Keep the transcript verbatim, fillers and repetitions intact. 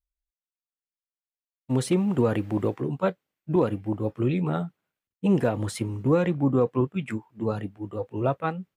musim dua ribu dua puluh empat dua ribu dua puluh lima hingga musim dua ribu dua puluh tujuh dua ribu dua puluh delapan